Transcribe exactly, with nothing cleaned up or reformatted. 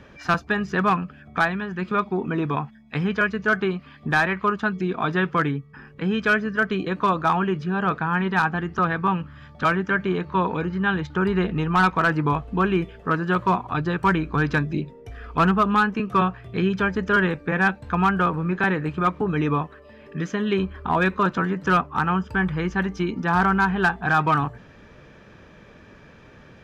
Suspense एवं climax देखा मिलिबो। एही चलचित्रटी डायरेक्ट करुछंती अजय पड़ी। एही चलचित्रटी एक गाउली झीर कहानी रे आधारित एवं चलचित्रटी एक ओरिजिनल स्टोरी रे निर्माण करा जिवो बोली प्रयोजक अजय पड़ी कहिसंती। अनुभव महांती एही चलचित्र रे पैरा कमांडो भूमिका रे देखिबाकू मिलिबो। रिसेंटली आउ एक चलचित्र अनाउंसमेंट हो सारी जार ना है रावण।